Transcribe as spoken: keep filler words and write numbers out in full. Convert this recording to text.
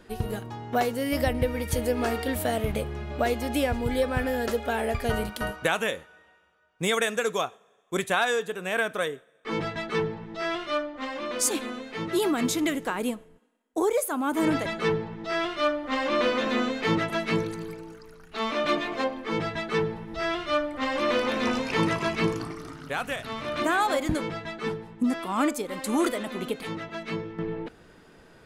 വൈദ്യുതി കണ്ടുപിടിച്ചത് Michael Faraday. വൈദ്യുതി അമൂല്യമാണ്, അത് പാഴാക്കാതിരിക്കുന്നു. നീ അവിടെ എന്തെടുക്കുക? ഒരു ചായ ചോദിച്ചിട്ട് നേരെ എത്രയായി? ഈ മനുഷ്യന്റെ ഒരു കാര്യം ഒരു സമാധാനം തന്നെ. വരുന്നു, ഇന്ന് കാണിച്ചു തരാം. ചൂട് തന്നെ കുടിക്കട്ടെ.